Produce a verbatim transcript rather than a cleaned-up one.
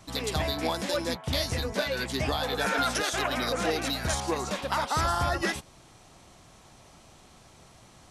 You can tell me one thing that isn't better if you grind it up and just slip into the full meat scrotum.